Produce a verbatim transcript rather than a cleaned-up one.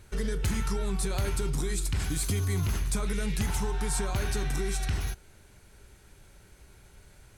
Eine Pike und der Alter bricht. Ich geb ihm tagelang Deep Throat, bis er Alter bricht.